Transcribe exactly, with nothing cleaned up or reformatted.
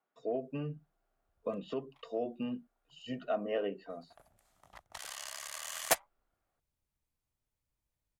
Tropen und Subtropen Südamerikas.